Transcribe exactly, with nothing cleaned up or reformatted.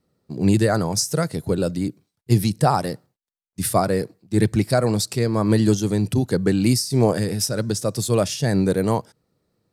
un'idea nostra, che è quella di evitare di fare, di replicare uno schema meglio gioventù, che è bellissimo e sarebbe stato solo a scendere, no?